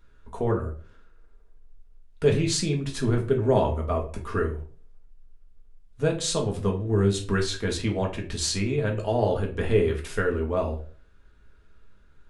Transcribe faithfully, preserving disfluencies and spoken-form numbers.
corner, that he seemed to have been wrong about the crew. That some of them were as brisk as he wanted to see, and all had behaved fairly well.